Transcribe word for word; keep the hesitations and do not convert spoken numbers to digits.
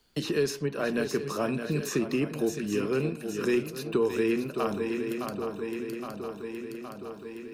Ich es mit einer gebrannten C D probieren, regt Doreen an.